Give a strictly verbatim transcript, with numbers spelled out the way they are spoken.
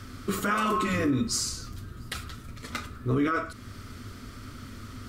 Falcons. No, we got